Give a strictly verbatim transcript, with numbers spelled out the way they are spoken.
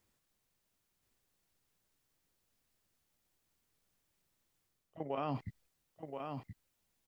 Oh wow. Oh wow.